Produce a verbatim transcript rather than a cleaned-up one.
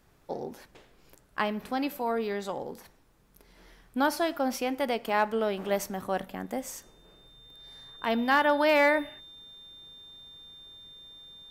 old. I'm twenty-four years old. No soy consciente de que hablo inglés mejor que antes. I'm not aware